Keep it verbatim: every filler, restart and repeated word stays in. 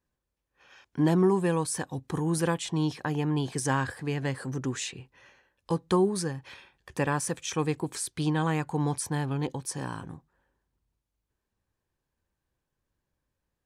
Nemluvilo se o průzračných a jemných záchvěvech v duši, o touze, která se v člověku vzpínala jako mocné vlny oceánu.